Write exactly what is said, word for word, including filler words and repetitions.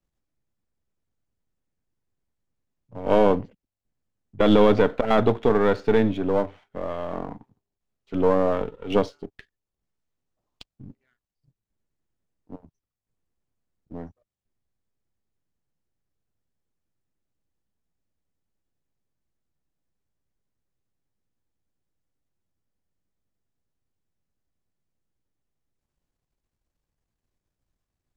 اه، ده اللي هو زي بتاع دكتور سترينج اللي هو في آه، في اللي هو جاستك.